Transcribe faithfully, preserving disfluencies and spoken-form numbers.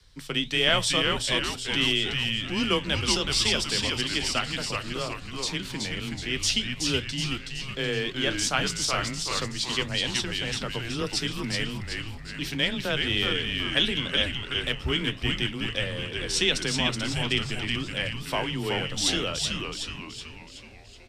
Fordi det er jo sådan, at det udelukkende er baseret på seerstemmer, hvilke sange, der går videre til finalen. Det er ti ud af de øh, i alt seksten sange, som vi skal igennem her i anden semifinalen, der går videre til finalen. I finalen der er det øh, halvdelen af, af pointene bliver delt ud af, af seerstemmer, og den anden halvdel bliver delt ud af fagjuryer, der sidder i